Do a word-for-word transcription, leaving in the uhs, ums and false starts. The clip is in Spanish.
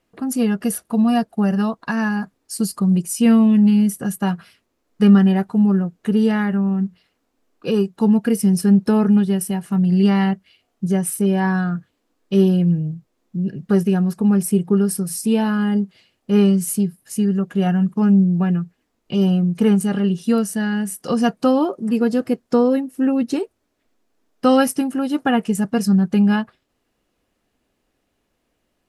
considero que es como de acuerdo a sus convicciones, hasta de manera como lo criaron, eh, cómo creció en su entorno, ya sea familiar, ya sea, em, pues digamos, como el círculo social, eh, si, si lo criaron con, bueno, em, creencias religiosas, o sea, todo, digo yo que todo influye, todo esto influye para que esa persona tenga